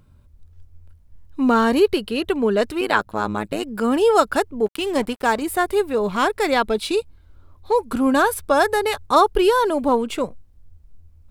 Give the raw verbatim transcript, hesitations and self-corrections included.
મારી ટિકિટ મુલતવી રાખવા માટે ઘણી વખત બુકિંગ અધિકારી સાથે વ્યવહાર કર્યા પછી હું ઘૃણાસ્પદ અને અપ્રિય અનુભવું છું.